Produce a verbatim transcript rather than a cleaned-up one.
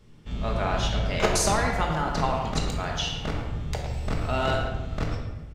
Oh gosh, okay. Sorry if I'm not talking too much. Uh,